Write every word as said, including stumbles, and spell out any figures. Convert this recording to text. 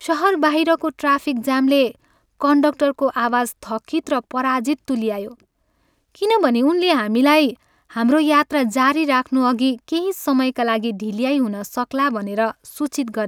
सहर बाहिरको ट्राफिक जामले कन्डक्टरको आवाज थकित र पराजित तुल्यायो किनभने उनले हामीलाई हाम्रो यात्रा जारी राख्नुअघि केही समयका लागि ढिल्याई हुन सक्ला भनेर सूचित गरे।